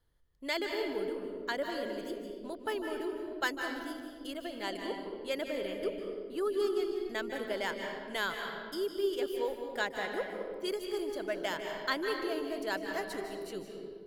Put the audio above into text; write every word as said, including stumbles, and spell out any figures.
నలభై మూడు, అరవై ఎనిమిది, ముప్పై మూడు, పంతొమ్మిది, ఇరవై నాలుగు, ఎనభై రెండు, యుఏఎన్ నంబరు గల నా ఈపీఎఫ్ఓ ఖాతాలో తిరస్కరించబడ్డ అన్ని క్లెయిముల జాబితా చూపించు.